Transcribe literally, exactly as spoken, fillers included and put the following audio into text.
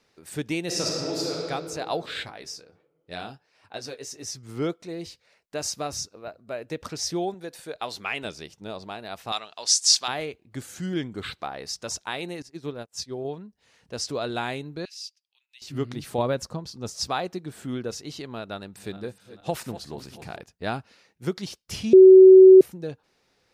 für den ist das große Ganze auch scheiße. Ja, also es ist wirklich das, was bei Depression wird für, aus meiner Sicht, ne, aus meiner Erfahrung, aus zwei Gefühlen gespeist. Das eine ist Isolation, dass du allein bist und nicht wirklich mhm. vorwärts kommst. Und das zweite Gefühl, das ich immer dann empfinde, ja, Hoffnungslosigkeit. Ja, wirklich tiefende